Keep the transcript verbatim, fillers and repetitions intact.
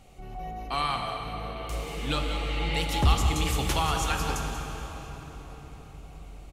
Ah, uh, look, they keep asking me for bars like a